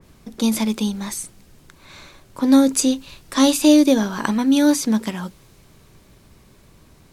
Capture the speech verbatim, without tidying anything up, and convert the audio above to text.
発見されています。このうち海成腕輪は奄美大島から